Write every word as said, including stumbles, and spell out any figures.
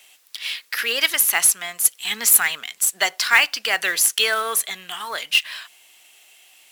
Creative assessments and assignments that tie together skills and knowledge